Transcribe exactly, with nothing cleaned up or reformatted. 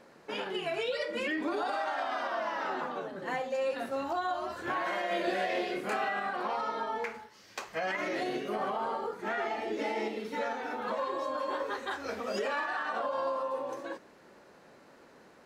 Vicky, are you the Hij leven hoog, hij leven hoog. Hij leven hoog, hij leven hoog. Ja.